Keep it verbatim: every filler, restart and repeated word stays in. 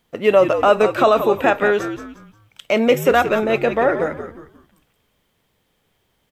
you know, the other colorful peppers, and mix it up and make a burger.